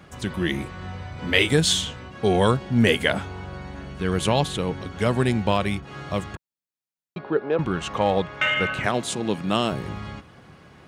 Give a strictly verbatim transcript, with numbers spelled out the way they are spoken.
degree, Magus or Mega. There is also a governing body of secret members called the Council of Nine.